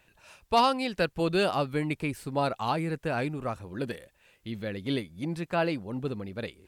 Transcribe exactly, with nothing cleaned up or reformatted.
பஹாங்கில் தற்போது அவ்வெண்ணிக்கை சுமார் ஆயிரத்து ஐநூறாக உள்ளது. இவ்வேளையில் இன்று காலை ஒன்பது மணி வரை